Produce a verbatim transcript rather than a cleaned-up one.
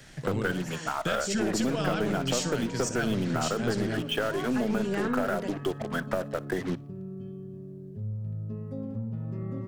Pentru eliminare, urmând ca prin această listă preliminară beneficiarii în momentul în care aduc documentația tehnică